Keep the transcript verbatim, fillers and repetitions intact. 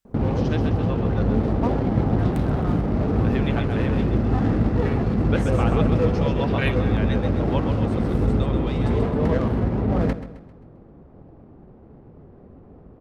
مش شايف التطور ده فاهمني حاجه فاهمني بس مع الوقت ان شاء الله هتقدر يعني انت برضه وصلت لمستوى كويس